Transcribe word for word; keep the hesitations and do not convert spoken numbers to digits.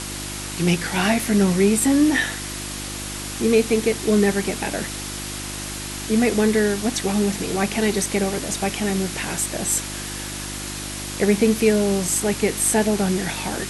You may cry for no reason. You may think it will never get better. You might wonder, what's wrong with me? Why can't I just get over this? Why can't I move past this? Everything feels like it's settled on your heart.